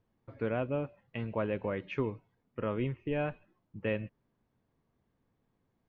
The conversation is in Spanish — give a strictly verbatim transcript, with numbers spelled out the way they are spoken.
Capturado en Gualeguaychú, provincia de Entre Ríos.